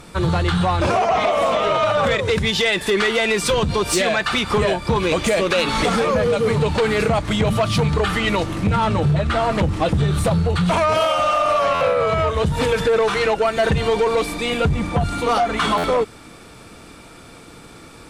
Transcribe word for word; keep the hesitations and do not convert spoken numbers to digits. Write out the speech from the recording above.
Talibano per deficiente mi viene sotto zio, yeah, ma è piccolo, yeah, come okay. sto dente. Capito, con il rap io faccio un provino. Nano è nano, altezza pochino. oh! Con lo stile te rovino, quando arrivo con lo stile ti passo la rima.